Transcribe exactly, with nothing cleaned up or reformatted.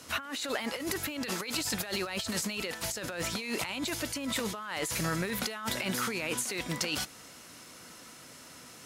Partial and independent registered valuation is needed so both you and your potential buyers can remove doubt and create certainty.